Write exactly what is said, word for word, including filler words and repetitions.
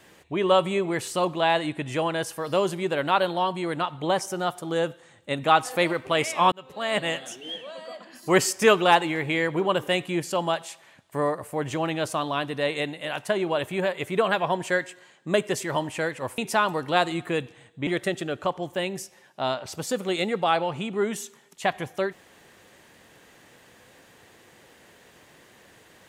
We love you. We're so glad that you could join us. For those of you that are not in Longview, or not blessed enough to live in God's favorite place on the planet, we're still glad that you're here. We want to thank you so much for, for joining us online today. And, and I'll tell you what, if you, ha- if you don't have a home church, make this your home church. Or anytime, we're glad that you could be your attention to a couple of things, uh, specifically in your Bible, Hebrews chapter thirteen.